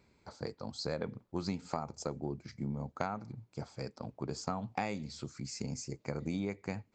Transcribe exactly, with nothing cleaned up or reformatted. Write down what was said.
afetam o cérebro, os infartos agudos de miocárdio, que afetam o coração, a insuficiência cardíaca,